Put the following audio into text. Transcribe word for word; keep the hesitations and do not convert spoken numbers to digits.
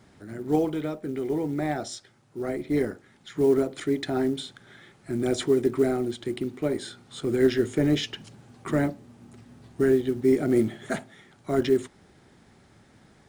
And I rolled it up into a little mass right here. It's rolled up three times, and that's where the ground is taking place. So there's your finished crimp, ready to be, I mean, R J